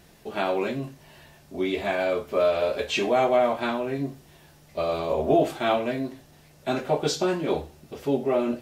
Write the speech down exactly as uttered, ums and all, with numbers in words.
howling, we have uh, a Chihuahua howling, uh, a wolf howling, and a Cocker Spaniel, a full-grown